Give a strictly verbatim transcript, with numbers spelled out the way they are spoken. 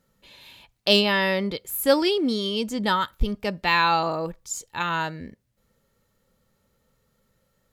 And silly me did not think about um,